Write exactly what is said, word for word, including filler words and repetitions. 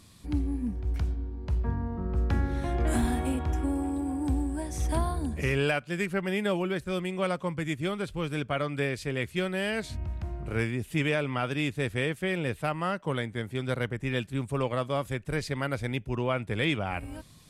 El Athletic femenino vuelve este domingo a la competición después del parón de selecciones. Recibe al Madrid F F en Lezama con la intención de repetir el triunfo logrado hace tres semanas en Ipurúa ante el Eibar.